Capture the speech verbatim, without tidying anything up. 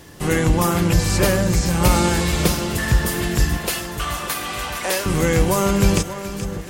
Everyone says hi. Everyone